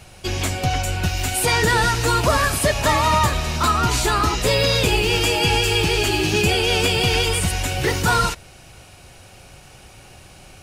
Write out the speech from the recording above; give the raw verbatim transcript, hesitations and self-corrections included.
C'est le pouvoir super enchanté.